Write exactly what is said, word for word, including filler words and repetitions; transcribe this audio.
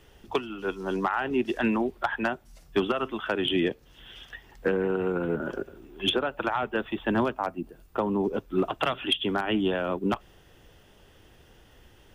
كل المعاني، لأنه احنا في وزارة الخارجية جرت العادة في سنوات عديدة كونه الأطراف الاجتماعية